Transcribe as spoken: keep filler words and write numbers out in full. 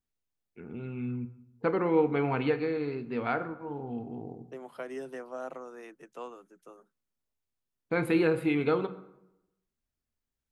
Mm, o sea, pero me mojaría que de barro. O Te mojarías de barro, de, de todo, de todo. sea, enseguida, si me cae uno.